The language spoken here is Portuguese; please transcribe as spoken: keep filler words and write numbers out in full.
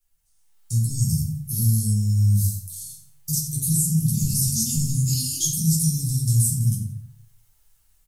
Aquela cena da sombra do